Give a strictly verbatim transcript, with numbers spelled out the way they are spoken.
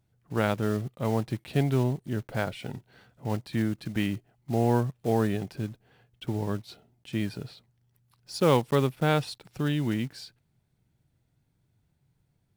Rather, I want to kindle your passion. I want you to be more oriented towards Jesus. So, for the past three weeks,